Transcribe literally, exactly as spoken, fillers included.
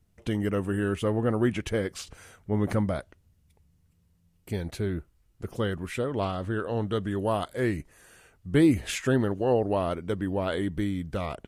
it over here, so we're going to read your text when we come back. Again, to the Clay Edwards Show, live here on W Y A B, streaming worldwide at W Y A B dot